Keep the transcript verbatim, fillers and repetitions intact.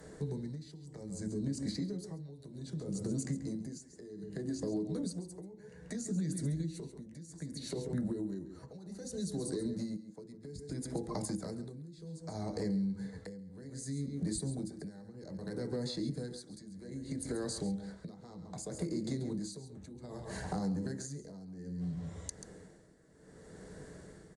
nominations that Zelensky. She just had more nominations than Zelensky in this uh, Hedges Award. No, it's supposed to, this list really shocked me. This list shocked me well, well. Um, the first list was um, the for the best street pop artist, and the nominations are um, um Rexy, the song with Naamari Abracadabra, Sheyi Vibes with his very hit viral song Naham, Asake again with the song Joha, and Rexy and um,